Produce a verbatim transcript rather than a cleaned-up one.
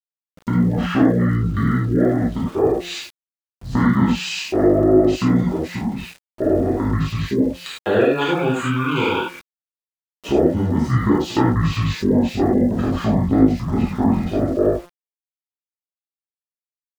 They were showing in one of the house, Vegas, uh, Steelers series, uh, N B C Sports. Oh, I don't know if you knew that. Tell him if he gets N B C Sports Network, which I'm sure he does because he carries a ton of